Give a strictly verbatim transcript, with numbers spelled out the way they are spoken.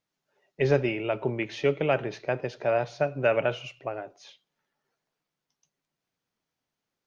És a dir, la convicció que l'arriscat és quedar-se de braços plegats.